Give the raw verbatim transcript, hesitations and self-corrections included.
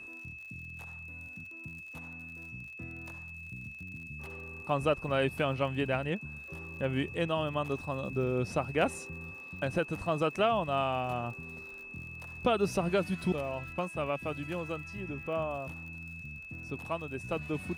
Transat qu'on avait fait en janvier dernier. Il y a eu énormément de, de sargasses. Et cette transat là, on a pas de sargasses du tout. Alors je pense que ça va faire du bien aux Antilles de ne pas se prendre des stades de foot